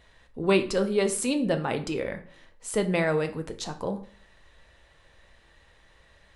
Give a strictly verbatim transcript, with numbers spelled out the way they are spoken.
"Wait till he has seen them, my dear," said Merriwig with a chuckle.